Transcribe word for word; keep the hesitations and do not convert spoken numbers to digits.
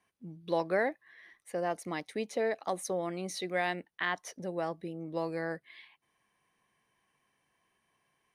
blogger. So that's my Twitter. Also on Instagram at the Wellbeing Blogger.